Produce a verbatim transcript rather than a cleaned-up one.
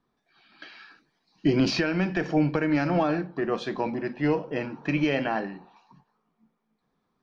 Inicialmente fue un premio anual, pero se convirtió en trienal.